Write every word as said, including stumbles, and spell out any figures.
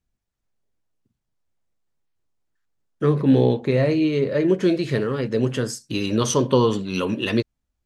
¿no? Como que hay, hay mucho indígena, ¿no? Hay de muchas, y no son todos lo- la misma.